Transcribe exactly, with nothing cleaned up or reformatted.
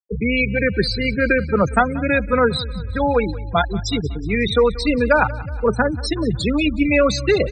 B グループ、C グループのさんグループの上位、まあいちいです。優勝チームが、このさんチームに順位決めをして、